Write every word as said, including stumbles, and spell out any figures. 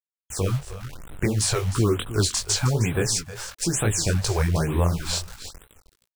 for being so good as to tell me this, since I sent away my lungs.